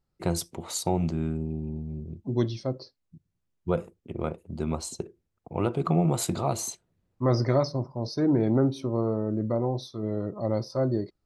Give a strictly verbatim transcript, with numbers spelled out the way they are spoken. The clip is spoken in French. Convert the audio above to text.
quinze pour cent de... Body fat. Ouais, ouais, de masse. On l'appelle comment, masse grasse? Masse grasse en français, mais même sur euh, les balances euh, à la salle, il y a